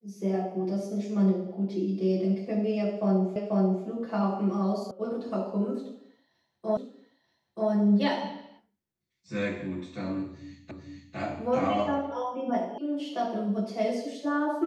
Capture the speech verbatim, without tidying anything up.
Sehr gut, das ist schon mal 'ne gute Idee. Dann können wir ja von von Flughafen aus Unterkunft und ja. Sehr gut, dann da Wollen wir da dann auch lieber Innenstadt im Hotel zu schlafen